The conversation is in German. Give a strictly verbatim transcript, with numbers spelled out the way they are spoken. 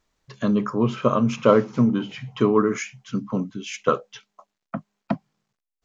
Eine Großveranstaltung des Südtiroler Schützenbundes statt.